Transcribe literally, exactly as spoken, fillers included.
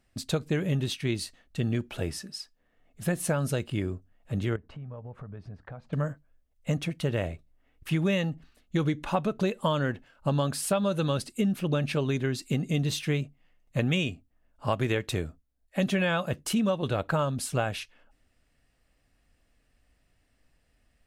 took their industries to new places. If that sounds like you and you're a T-Mobile for Business customer, enter today. If you win, you'll be publicly honored among some of the most influential leaders in industry. And me, I'll be there too. Enter now at T Mobile dot com slash